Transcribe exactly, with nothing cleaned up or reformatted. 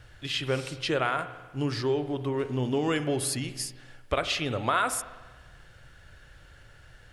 Eles tiveram que tirar no jogo, do, no, no Rainbow Six, para a China. Mas